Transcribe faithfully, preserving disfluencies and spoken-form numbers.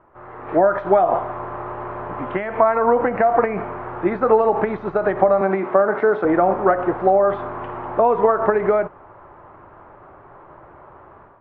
Works well. If you can't find a roofing company, these are the little pieces that they put underneath furniture so you don't wreck your floors. Those work pretty good.